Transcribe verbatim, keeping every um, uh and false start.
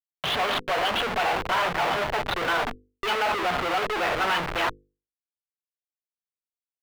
sols poden superar-se en casos excepcionals i amb l'aprovació del govern valencià.